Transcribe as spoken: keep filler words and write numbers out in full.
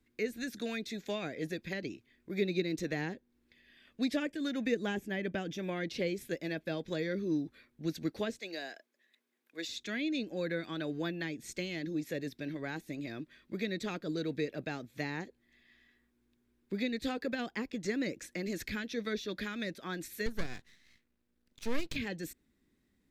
Is this going too far? Is it petty? We're going to get into that. We talked a little bit last night about Ja'Marr Chase, the N F L player who was requesting a restraining order on a one-night stand who he said has been harassing him. We're going to talk a little bit about that. We're going to talk about academics and his controversial comments on S Z A. Drake had to